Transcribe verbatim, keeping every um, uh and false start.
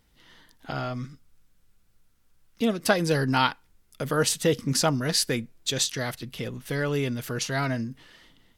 Um, you know, the Titans are not averse to taking some risk. They just drafted Caleb Farley in the first round, and